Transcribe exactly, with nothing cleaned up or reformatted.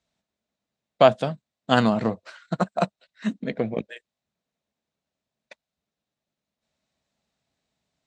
¿Pasta? Ah, no, arroz. Me confundí.